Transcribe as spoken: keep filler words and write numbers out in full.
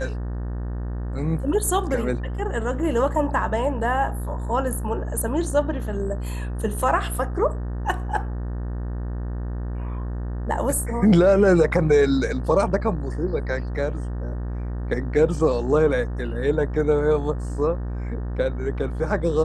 أمم، سمير صبري، كمل. فاكر الراجل اللي هو كان تعبان ده ف- خالص من... سمير صبري في ال... في الفرح، فاكره؟ لا بص هو. لا لا، ده كان ال- الفرح ده كان مصيبة، كان كارثة. كان كارثة والله. الع- العيلة كده وهي باصة، كان كان في حاجة